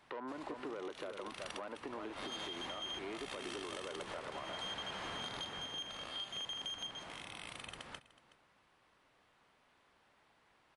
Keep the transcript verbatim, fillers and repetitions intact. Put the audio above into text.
തൊമ്മൻകുത്ത് വെള്ളച്ചാട്ടം വനത്തിനുള്ളിൽ സ്ഥിതി ചെയ്യുന്ന ഏഴ് പടികളുള്ള വെള്ളച്ചാട്ടമാണ്.